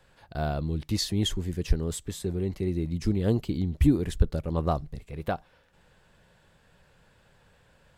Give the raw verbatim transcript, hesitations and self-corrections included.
Uh, moltissimi sufi facevano spesso e volentieri dei digiuni anche in più rispetto al Ramadan, per carità.